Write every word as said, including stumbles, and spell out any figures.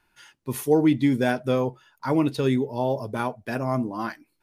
Before we do that, though, I want to tell you all about BetOnline.